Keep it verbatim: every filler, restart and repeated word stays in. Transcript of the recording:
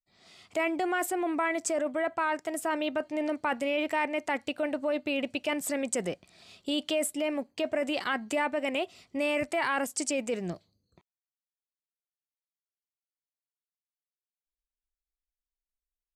രണ്ടു മാസം മുമ്പാണ് ചെറുപുഴ പാലത്തിന് സമീപത്തു നിന്നും പതിനേഴുകാരനെ തട്ടിക്കൊണ്ടുപോയി പീഡിപ്പിക്കാൻ ശ്രമിച്ചത്. ഈ കേസിലെ മുഖ്യപ്രതി അധ്യാപകനെ നേരത്തെ അറസ്റ്റ് ചെയ്തിരുന്നു.